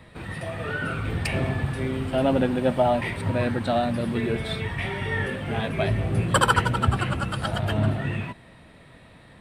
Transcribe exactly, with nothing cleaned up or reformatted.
Sana madagdagan pa ang subscriber tsaka ang W H. Nakipay.